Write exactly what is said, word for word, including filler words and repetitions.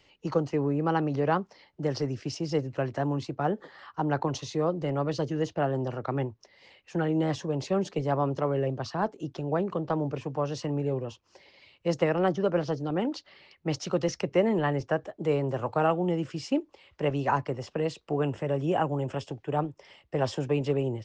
i contribuïm a la millora dels edificis de titularitat municipal amb la concessió de noves ajudes per a l'enderrocament. És una línia de subvencions que ja vam treure l'any passat i que enguany compta amb un pressupost de cent mil euros. És de gran ajuda per als ajuntaments més xicotets que tenen la necessitat d'enderrocar algun edifici previ a que després puguen fer allí alguna infraestructura per als seus veïns i veïnes.